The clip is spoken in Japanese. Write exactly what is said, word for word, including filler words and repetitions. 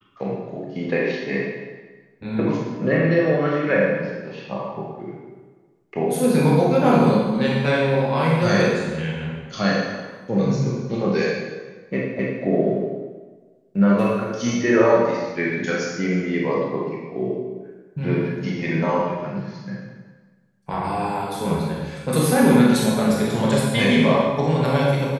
とかもこう聞いたりして、う結構ん。年齢も同じぐらいなんですよ、確か、僕と。そうですね。まあ、僕らの年代の間ぐはい。らいですね。はい。そうなんですよ。うん。なので、え、結構長く聴いてるアーティストで言うと、ジャスティン・ビーバーとか結構ずっとうん。聴いてるなって感じですね。ああ、そうなんですね。まあ、ちょっと最後になってしまったんですけど、そのジャスティン・はい。ビーバー、僕も名前聞いた